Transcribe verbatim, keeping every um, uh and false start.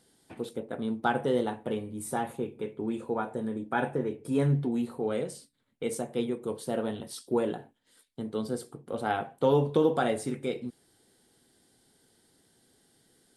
pues que también parte del aprendizaje que tu hijo va a tener y parte de quién tu hijo es, es aquello que observa en la escuela. Entonces, o sea, todo, todo para decir que